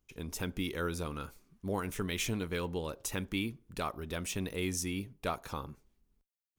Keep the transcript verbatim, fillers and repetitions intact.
in Tempe, Arizona. More information available at tempe dot redemption a z dot com.